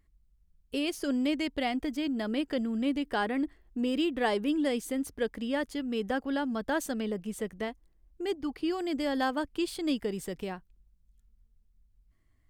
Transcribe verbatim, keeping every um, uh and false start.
एह् सुनने दे परैंत्त जे नमें कनूनें दे कारण मेरी ड्राइविंग लाइसैंस प्रक्रिया च मेदा कोला मता समें लग्गी सकदा ऐ, में दुखी होने दे अलावा किश नेईं करी सकेआ।